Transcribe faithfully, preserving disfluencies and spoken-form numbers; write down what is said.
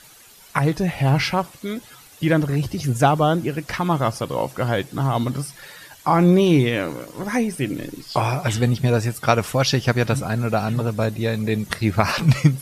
alte Herrschaften, die dann richtig sabbernd ihre Kameras da drauf gehalten haben. Und das, oh nee, weiß ich nicht. Oh, also wenn ich mir das jetzt gerade vorstelle, ich habe ja das ein oder andere bei dir in den privaten